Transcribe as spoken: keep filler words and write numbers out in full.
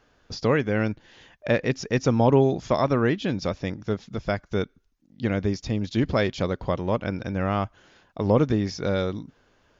story there, and it's it's a model for other regions. I think the the fact that you know these teams do play each other quite a lot, and, and there are a lot of these uh,